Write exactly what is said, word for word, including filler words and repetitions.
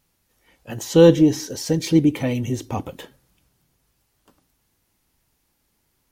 And Sergius essentially became his puppet.